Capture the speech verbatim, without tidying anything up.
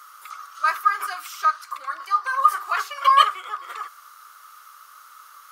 My friends have shucked corn dildos? Question mark?